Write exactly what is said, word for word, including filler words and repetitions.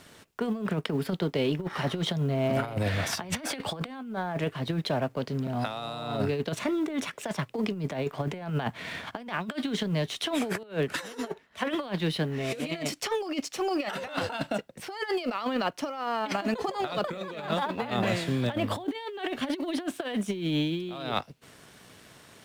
가끔은 그렇게 웃어도 돼. 이 곡 가져오셨네. 아 네 아니 맞습니다. 사실 거대한 말을 가져올 줄 알았거든요. 아. 여기 또 산들 작사 작곡입니다. 이 거대한 말. 아 근데 안 가져오셨네요. 추천곡을 다른 거 다른 거 가져오셨네. 여기는 추천곡이 추천곡이 아니라 소연 언니의 마음을 맞춰라라는 코너인 것 아 같아요. 그런가요? 네, 아 네. 아쉽네요. 아니 거대한 말을 가지고 오셨어야지. 아